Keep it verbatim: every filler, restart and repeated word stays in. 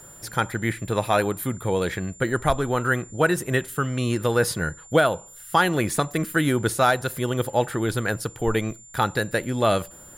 his contribution to the Hollywood Food Coalition, but you're probably wondering, what is in it for me, the listener? Well, finally, something for you besides a feeling of altruism and supporting content that you love.